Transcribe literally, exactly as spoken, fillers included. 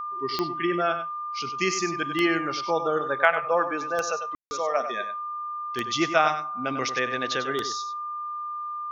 për shumë krime, shëtisin të lirë në Shkodër dhe ka në dorë bizneset kryesore atje, të gjitha me mbështetjen e qeverisë.